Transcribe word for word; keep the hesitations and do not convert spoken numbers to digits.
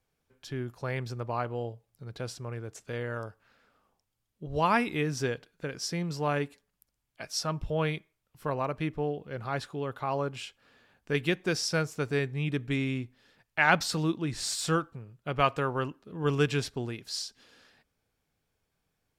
to claims in the Bible and the testimony that's there, why is it that it seems like at some point for a lot of people in high school or college, they get this sense that they need to be absolutely certain about their re- religious beliefs?